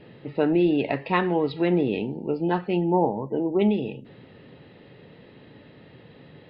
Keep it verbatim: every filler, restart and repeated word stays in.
For me, a camel's whinnying was nothing more than whinnying.